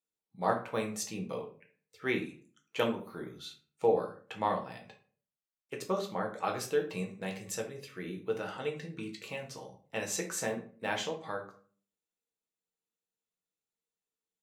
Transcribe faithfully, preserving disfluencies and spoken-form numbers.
Mark Twain Steamboat. three. Jungle Cruise. four. Tomorrowland. It's postmarked August thirteenth, nineteen seventy-three, with a Huntington Beach cancel and a six cent National Park